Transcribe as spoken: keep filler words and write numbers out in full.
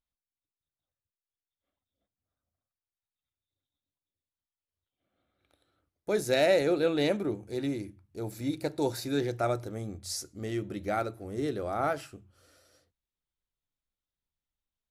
Pois é, eu, eu lembro, ele, eu vi que a torcida já tava também meio brigada com ele, eu acho.